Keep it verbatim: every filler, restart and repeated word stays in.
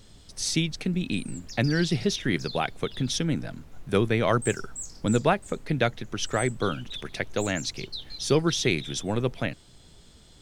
Seeds can be eaten, and there is a history of the Blackfoot consuming them, though they are bitter. When the Blackfoot conducted prescribed burns to protect the landscape, silver sage was one of the plants